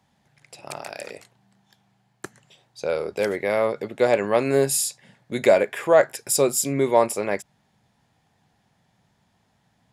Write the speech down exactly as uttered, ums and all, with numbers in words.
tie. So there we go. If we go ahead and run this, we got it correct. So let's move on to the next.